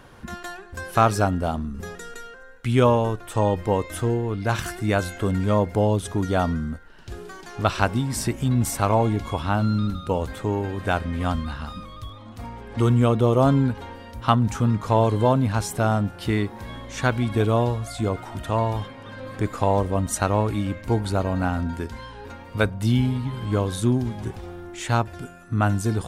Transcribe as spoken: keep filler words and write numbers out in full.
فرزندم بیا تا با تو لختی از دنیا بازگویم و حدیث این سرای کهن با تو در میان نهم. دنیاداران همچون کاروانی هستند که شبی دراز یا کوتاه به کاروان سرایی بگذرانند و دیر یا زود شب منزل